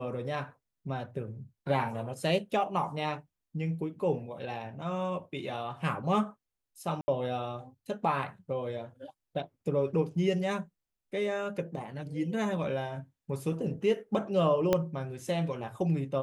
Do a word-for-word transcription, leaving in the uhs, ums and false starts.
rồi nha, mà tưởng rằng là nó sẽ chót lọt nha, nhưng cuối cùng gọi là nó bị ờ, hỏng á, xong rồi ờ, thất bại rồi ờ, đ- rồi đột nhiên nhá, cái ờ, kịch bản nó diễn ra gọi là một số tình tiết bất ngờ luôn mà người xem gọi là không nghĩ tới.